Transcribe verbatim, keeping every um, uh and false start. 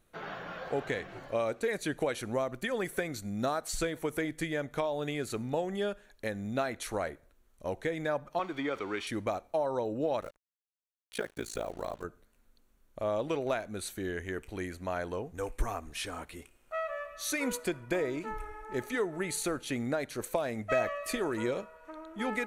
Okay, uh, to answer your question, Robert, the only things not safe with A T M Colony is ammonia and nitrite. Okay, now on to the other issue about R O water. Check this out, Robert. A uh, little atmosphere here, please, Milo. No problem, Sharky. Seems today, if you're researching nitrifying bacteria, you'll get